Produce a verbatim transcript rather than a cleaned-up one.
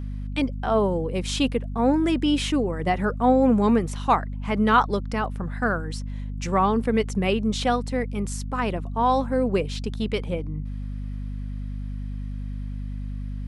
And oh, if she could only be sure that her own woman's heart had not looked out from hers, drawn from its maiden shelter in spite of all her wish to keep it hidden.